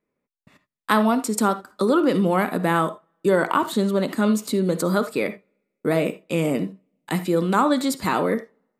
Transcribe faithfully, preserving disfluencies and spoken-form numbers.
I want to talk a little bit more about your options when it comes to mental health care, right? And I feel knowledge is power.